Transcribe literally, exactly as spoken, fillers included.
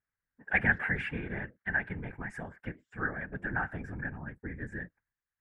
I can appreciate it and I can make myself get through it, but they're not things I'm gonna like revisit